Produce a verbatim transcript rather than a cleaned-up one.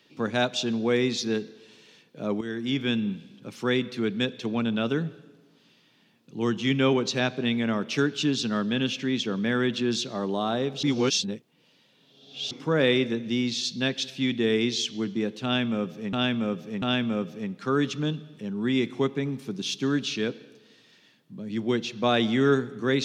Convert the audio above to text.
perhaps in ways that uh, we're even afraid to admit to one another. Lord, you know what's happening in our churches, in our ministries, our marriages, our lives. We pray that these next few days would be a time of a time of a time of encouragement and re-equipping for the stewardship, which by your grace